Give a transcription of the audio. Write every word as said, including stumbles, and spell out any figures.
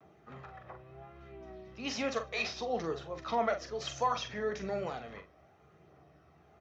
These units are ace soldiers who have combat skills far superior to normal enemy.